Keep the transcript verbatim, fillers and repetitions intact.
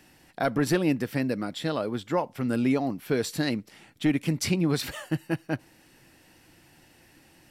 Uh, Brazilian defender Marcelo was dropped from the Lyon first team due to continuous...